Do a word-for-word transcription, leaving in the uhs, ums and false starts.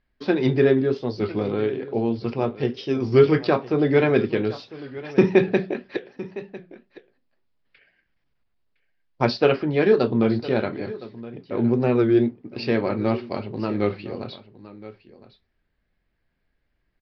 Sen indirebiliyorsun zırhları. O zırhlar pek zırhlık yaptığını göremedik henüz. Karşı tarafın yarıyor da bunlarınki yaramıyor. Bunlarda bir şey var, nerf var. Bunlar nerf yiyorlar.